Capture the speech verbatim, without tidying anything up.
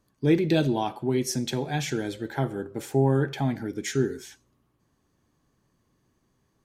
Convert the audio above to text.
Lady Dedlock waits until Escher has recovered before telling her the truth.